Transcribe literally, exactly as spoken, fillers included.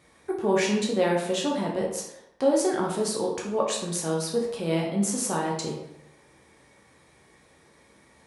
In proportion to their official habits, those in office ought to watch themselves with care in society.